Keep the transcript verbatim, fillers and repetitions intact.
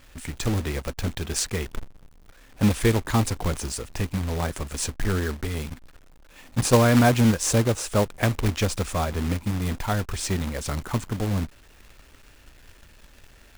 the futility of attempted escape, and the fatal consequences of taking the life of a superior being, and so I imagine that Sagoths felt amply justified in making the entire proceeding as uncomfortable and